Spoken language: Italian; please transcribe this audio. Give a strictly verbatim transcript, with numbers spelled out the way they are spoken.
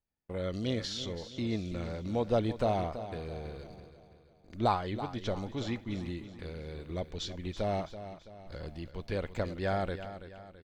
messo in modalità eh, live, diciamo così, quindi eh, la possibilità eh, di poter cambiare